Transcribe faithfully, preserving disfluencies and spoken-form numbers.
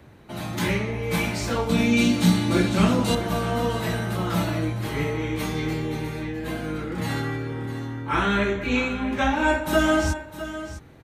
Takes a week with trouble in my care. I think God does